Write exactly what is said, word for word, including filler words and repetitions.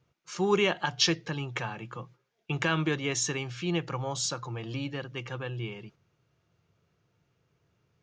Furia accetta l'incarico, in cambio di essere infine promossa come leader dei Cavalieri.